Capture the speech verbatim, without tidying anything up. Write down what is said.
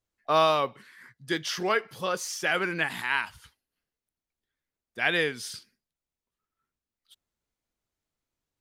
Um, Detroit plus seven and a half. That is